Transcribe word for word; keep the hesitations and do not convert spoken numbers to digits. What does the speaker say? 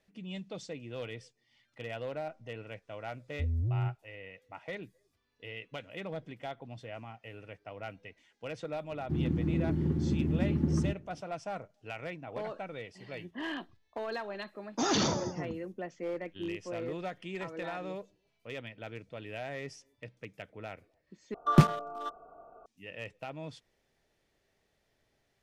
quinientos seguidores, creadora del restaurante ba, eh, Bajel. Eh, bueno, ella nos va a explicar cómo se llama el restaurante. Por eso le damos la bienvenida a Shirley Serpa Salazar, la reina. Buenas oh. tardes, Shirley. Hola, buenas, ¿cómo están? ¿Cómo les ha ido? Un placer aquí. Le saluda aquí de este lado. Óyame, la virtualidad es espectacular. Sí. Estamos...